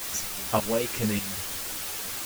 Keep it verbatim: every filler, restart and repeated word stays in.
Awakening